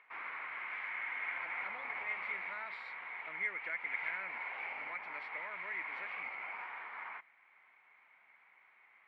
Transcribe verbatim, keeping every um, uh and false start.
I'm on the Glensheen Pass. I'm here with Jackie McCann. I'm watching the storm. Where are you positioned?